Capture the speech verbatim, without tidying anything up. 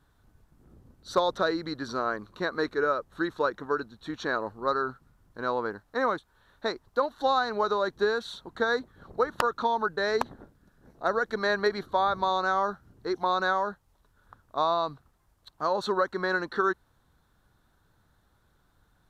Saul Taibbi design. Can't make it up. Free flight converted to two channel. Rudder and elevator. Anyways, hey, don't fly in weather like this, okay? Wait for a calmer day. I recommend maybe five mile an hour, eight mile an hour. Um, I also recommend and encourage